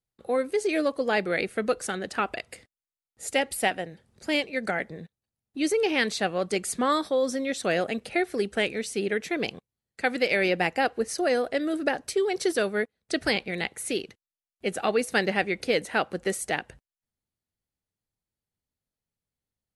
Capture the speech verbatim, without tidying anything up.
or visit your local library for books on the topic. Step seven. Plant your garden. Using a hand shovel, dig small holes in your soil and carefully plant your seed or trimming. Cover the area back up with soil and move about two inches over to plant your next seed. It's always fun to have your kids help with this step.